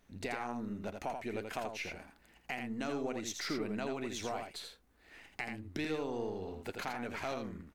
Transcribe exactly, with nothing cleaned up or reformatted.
down the popular culture and know what is true and know what is right and build the kind of home